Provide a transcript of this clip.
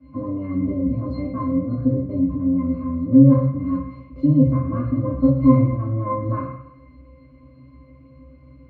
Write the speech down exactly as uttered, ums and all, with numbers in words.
พลังงานเดิมที่เราใช้ไปนั่นก็คือเป็นพลังงานทางเลือกนะคะที่สามารถนำมาทดแทนพลังงานหลัก